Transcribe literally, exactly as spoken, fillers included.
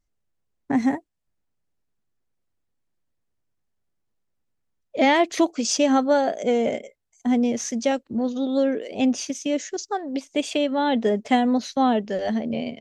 Aha. Eğer çok şey hava e, hani sıcak bozulur endişesi yaşıyorsan bizde şey vardı, termos vardı hani